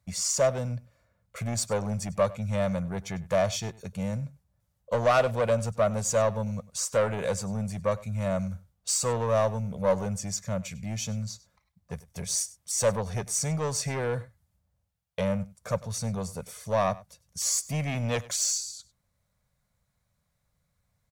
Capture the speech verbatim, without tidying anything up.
seven, produced by Lindsey Buckingham and Richard Dashit again. A lot of what ends up on this album started as a Lindsey Buckingham solo album, while Lindsey's contributions. There's several hit singles here and a couple singles that flopped. Stevie Nicks